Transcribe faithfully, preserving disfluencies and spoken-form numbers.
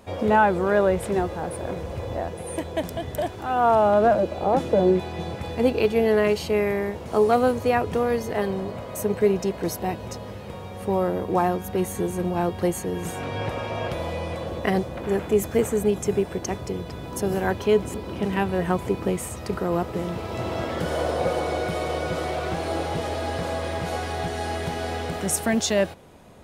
Now I've really seen El Paso. Yes. Oh, that was awesome. I think Adrian and I share a love of the outdoors and some pretty deep respect for wild spaces and wild places. And that these places need to be protected so that our kids can have a healthy place to grow up in. This friendship